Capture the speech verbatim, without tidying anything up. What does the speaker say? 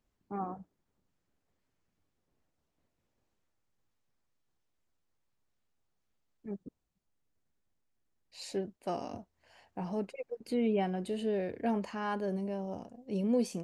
嗯嗯，是的。然后这个剧演了，就是让他的那个荧幕形